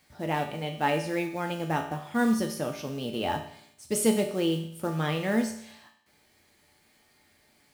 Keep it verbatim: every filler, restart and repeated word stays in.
put out an advisory warning about the harms of social media, specifically for minors.